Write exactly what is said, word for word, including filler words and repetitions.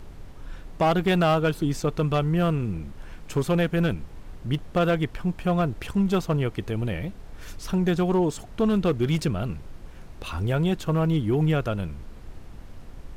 빠르게 나아갈 수 있었던 반면 조선의 배는 밑바닥이 평평한 평저선이었기 때문에 상대적으로 속도는 더 느리지만 방향의 전환이 용이하다는